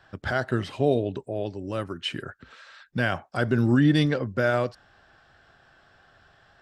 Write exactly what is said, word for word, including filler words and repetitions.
The Packers hold all the leverage here. Now, I've been reading about